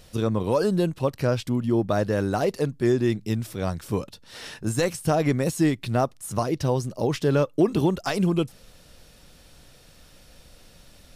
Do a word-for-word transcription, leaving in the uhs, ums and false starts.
unserem rollenden Podcast-Studio bei der Light and Building in Frankfurt. Sechs Tage Messe, knapp zweitausend Aussteller und rund hundert